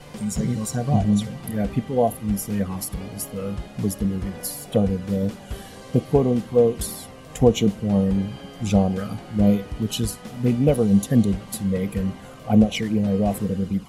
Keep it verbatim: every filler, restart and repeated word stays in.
Things like hills have eyes, right? Yeah, people often say Hostel was the was the movie that started the the quote unquote torture porn genre, right? Which is they'd never intended to make, and I'm not sure Eli Roth would ever be